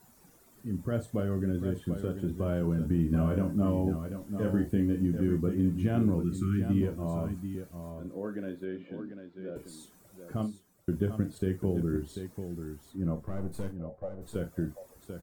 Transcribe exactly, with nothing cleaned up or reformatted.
impressed by organizations impressed by such organizations as BioMB. Now, I don't know, now, I don't know everything that you do, but in general, this idea of an organization, organization that's, that's comes to different stakeholders, different stakeholders, you know, private sector, you know, private sector.